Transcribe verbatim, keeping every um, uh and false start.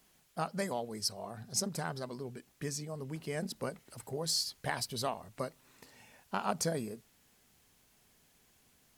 Uh, they always are. Sometimes I'm a little bit busy on the weekends, but of course, pastors are. But I'll tell you,